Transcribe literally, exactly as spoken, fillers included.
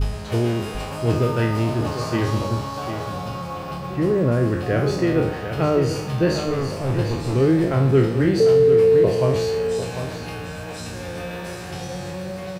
told was that they needed to save money. Julie and I were devastated as this was out of the blue, and the reason the house